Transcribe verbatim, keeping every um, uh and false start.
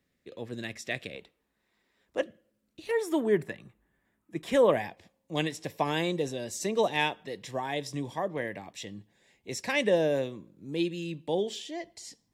over the next decade. But here's the weird thing. The killer app, when it's defined as a single app that drives new hardware adoption, is kind of maybe bullshit.